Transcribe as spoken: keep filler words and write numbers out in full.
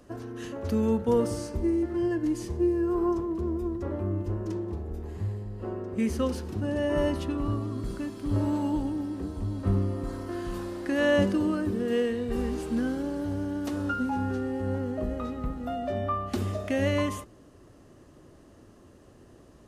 tu posible visión y sospecho que tú, que tú eres nadie, que es